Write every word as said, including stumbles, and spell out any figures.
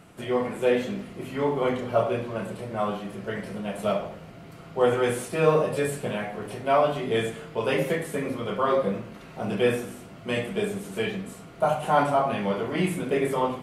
the organization if you're going to help implement the technology to bring it to the next level. Where there is still a disconnect where technology is, well, they fix things when they're broken and the business make the business decisions. That can't happen anymore. The reason the biggest